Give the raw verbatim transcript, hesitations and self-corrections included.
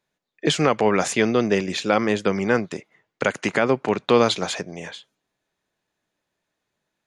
Es una población donde el islam es dominante, practicado por todas las etnias.